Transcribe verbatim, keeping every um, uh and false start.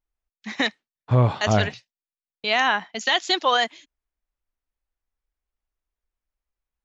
Oh, That's I, what it, yeah, it's that simple.